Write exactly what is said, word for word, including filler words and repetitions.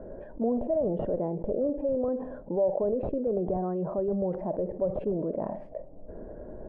منکر این شدند که این پیمان واکنشی به نگرانی‌های مرتبط با چین بوده است.